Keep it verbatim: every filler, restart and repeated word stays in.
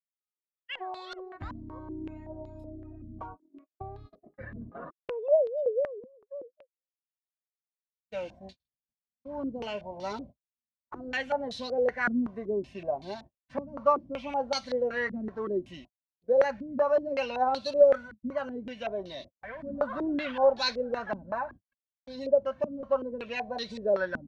কোন জেলায় বললাম আল্লাহ জানে সকালে কার মুখ দিকে উঠছিলাম হ্যাঁ সকাল দশটার সময় যাত্রীরা গাড়িতে উঠেছি বেলা দুইটা বেজে গেল এখন তুই ওর ঠিকানা নিতে যাবে না জুন্ডি মোর পাগিল বাজার না তুই তো তন্ন তন্ন করে একবারই খুঁজে জ্বালাইলাম